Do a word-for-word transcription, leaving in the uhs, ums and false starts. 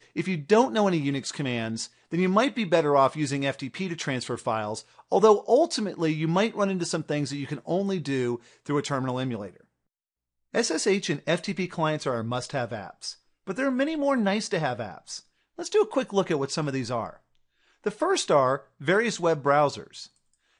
If you don't know any Unix commands, then you might be better off using F T P to transfer files, although ultimately you might run into some things that you can only do through a terminal emulator. S S H and F T P clients are our must-have apps, but there are many more nice-to-have apps. Let's do a quick look at what some of these are. The first are various web browsers.